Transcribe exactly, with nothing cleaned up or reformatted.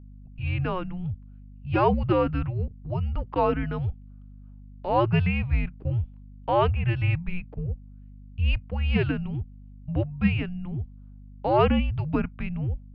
ಈ ನಾನು ಯಾವುದಾದರೂ ಒಂದು ಕಾರಣಂ ಆಗಲೇಬೇಕು ಆಗಿರಲೇಬೇಕು ಈ ಪುಯ್ಯಲನು ಬೊಬ್ಬೆಯನ್ನು ಆರೈದು ಬರ್ಪೆನು